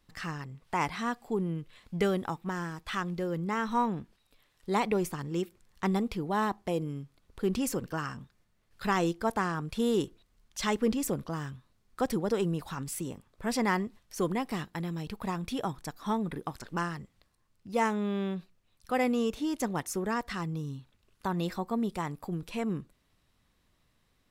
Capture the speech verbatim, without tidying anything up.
อาคารแต่ถ้าคุณเดินออกมาทางเดินหน้าห้องและโดยสารลิฟต์อันนั้นถือว่าเป็นพื้นที่ส่วนกลางใครก็ตามที่ใช้พื้นที่ส่วนกลางก็ถือว่าตัวเองมีความเสี่ยงเพราะฉะนั้นสวมหน้ากากอนามัยทุกครั้งที่ออกจากห้องหรือออกจากบ้านอย่างกรณีที่จังหวัดสุราษฎร์ธานีตอนนี้เขาก็มีการคุมเข้ม